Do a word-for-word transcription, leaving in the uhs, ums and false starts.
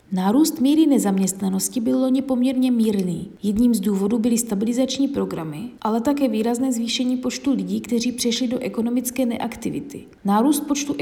Nárůst míry nezaměstnanosti byl loni poměrně mírný. Jedním z důvodů byly stabilizační programy, ale také výrazné zvýšení počtu lidí, kteří přešli do ekonomické neaktivity. Nárůst počtu